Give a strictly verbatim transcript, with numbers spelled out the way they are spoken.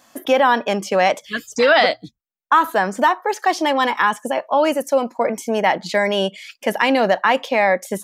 get on into it. Let's do it. Awesome. So that first question I want to ask, because I always, it's so important to me, that journey, because I know that I care to